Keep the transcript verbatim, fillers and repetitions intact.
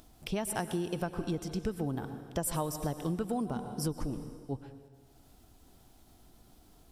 Kers A G evakuierte die Bewohner. Das Haus bleibt unbewohnbar, so Kuhn. Oh.